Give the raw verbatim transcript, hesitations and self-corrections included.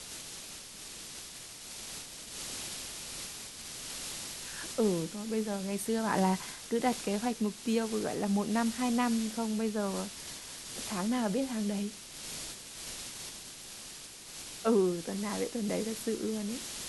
Ừ, thôi bây giờ ngày xưa bảo là cứ đặt kế hoạch mục tiêu vừa gọi là một năm, hai năm, không bây giờ tháng nào biết tháng đấy. Ừ, tuần nào biết tuần đấy thật sự luôn ấy.